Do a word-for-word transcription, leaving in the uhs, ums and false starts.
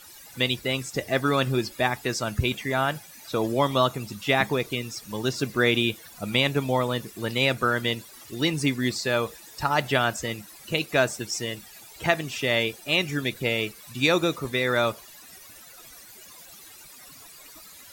Many thanks to everyone who has backed us on Patreon. So a warm welcome to Jack Wickens, Melissa Brady, Amanda Moreland, Linnea Berman, Lindsay Russo, Todd Johnson, Kate Gustafson, Kevin Shea, Andrew McKay, Diogo Cravero,